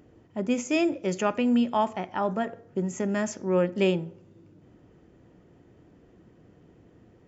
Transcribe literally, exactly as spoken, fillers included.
Addisyn is dropping me off at Albert Winsemius Road Lane